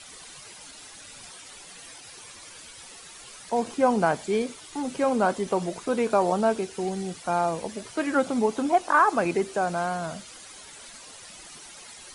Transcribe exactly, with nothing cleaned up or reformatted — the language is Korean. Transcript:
어, 기억나지? 응, 기억나지? 너 목소리가 워낙에 좋으니까, 어, 목소리로 좀 뭐 좀 해봐! 막 이랬잖아.